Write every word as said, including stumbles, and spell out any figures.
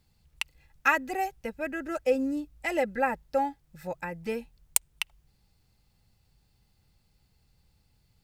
adre teƒe ɖoɖo enyi ele blatɔ̃ vɔ ade